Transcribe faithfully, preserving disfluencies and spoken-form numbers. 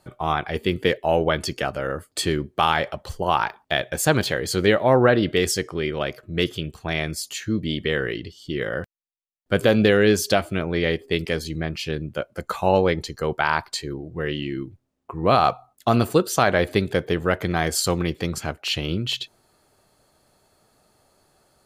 on, I think they all went together to buy a plot at a cemetery. So they're already basically like making plans to be buried here. But then there is definitely, I think, as you mentioned, the, the calling to go back to where you grew up. On the flip side, I think that they've recognized so many things have changed.